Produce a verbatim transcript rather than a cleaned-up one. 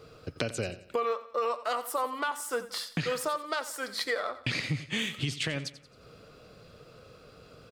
That's it. But uh, uh, that's a message. There's a message here. He's trans.